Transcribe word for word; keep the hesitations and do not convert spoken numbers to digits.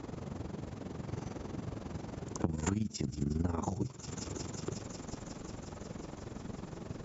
выйти нахуй.